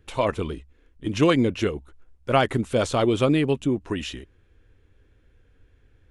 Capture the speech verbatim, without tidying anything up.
tardily, enjoying a joke that I confess I was unable to appreciate.